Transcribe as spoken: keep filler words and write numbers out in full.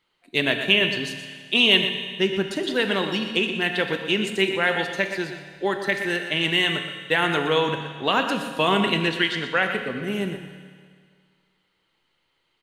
in uh, Kansas, and they potentially have an Elite Eight matchup with in-state rivals Texas or Texas A and M down the road. Lots of fun in this region of the bracket, but man,